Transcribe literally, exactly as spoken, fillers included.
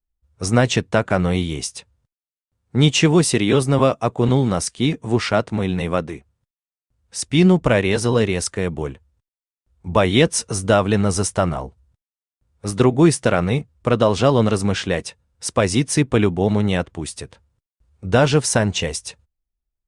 Значит, так оно и есть. Ничего серьезного, окунул носки в ушат мыльной воды. Спину прорезала резкая боль. Боец сдавленно застонал. С другой стороны, продолжал он размышлять, с позиции по-любому не отпустит. Даже в санчасть.